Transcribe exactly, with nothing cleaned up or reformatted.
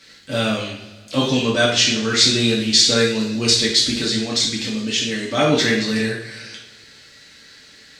um, Oklahoma Baptist University, and he's studying linguistics because he wants to become a missionary Bible translator.